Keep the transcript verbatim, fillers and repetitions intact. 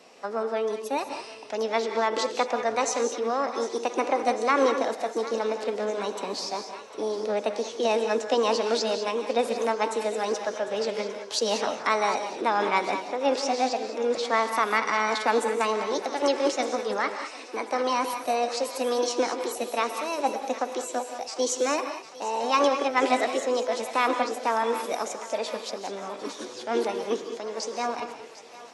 nową Wolnicę, ponieważ była brzydka pogoda, siąpiło i, i tak naprawdę dla mnie te ostatnie kilometry były najcięższe. I były takie chwile zwątpienia, że może jednak zrezygnować i zadzwonić po kogoś, żeby przyjechał, ale dałam radę. Powiem szczerze, że gdybym szła sama, a szłam ze znajomymi, to pewnie bym się zgubiła. Natomiast e, wszyscy mieliśmy opisy trasy, według tych opisów szliśmy. E, ja nie ukrywam, że z opisu nie korzystałam, korzystałam z osób, które szły przede mną i szłam za nimi, ponieważ ideą